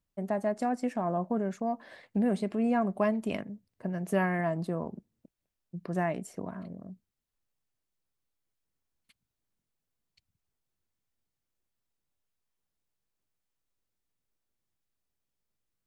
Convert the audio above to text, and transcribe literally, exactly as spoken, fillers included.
大家交集少了，或者说你们有些不一样的观点，可能自然而然就不在一起玩了。